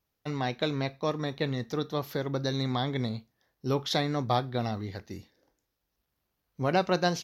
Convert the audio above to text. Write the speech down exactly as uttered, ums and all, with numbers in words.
Michael મેકકોર્મેકે નેતૃત્વ ફેરબદલની માંગને લોકશાહીનો ભાગ ગણાવી હતી. વડાપ્રધાન